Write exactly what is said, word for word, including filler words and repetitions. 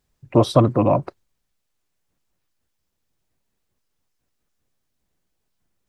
اتوصلت ببعض.